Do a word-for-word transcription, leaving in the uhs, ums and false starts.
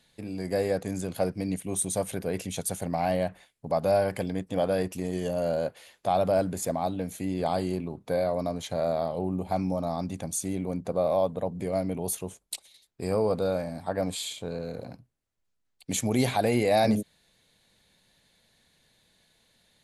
اللي جايه تنزل خدت مني فلوس وسافرت وقالت لي مش هتسافر معايا. وبعدها كلمتني بعدها قالت لي آه، تعالى بقى البس يا معلم في عيل وبتاع، وانا مش هقول له هم، وانا عندي تمثيل، وانت بقى اقعد ربي واعمل واصرف. ايه هو ده؟ يعني حاجه مش آه، مش مريحه ليا يعني.